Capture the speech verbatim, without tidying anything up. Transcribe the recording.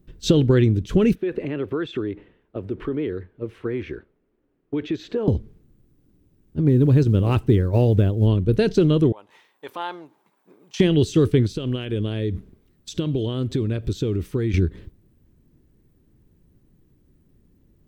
celebrating the twenty-fifth anniversary of the premiere of Frasier, which is still, I mean, it hasn't been off the air all that long, but that's another one. If I'm channel surfing some night and I stumble onto an episode of Frasier,